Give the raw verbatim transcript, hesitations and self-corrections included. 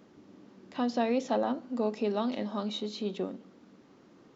Kamsari Salam Goh Kheng Long and Huang Shiqi Joan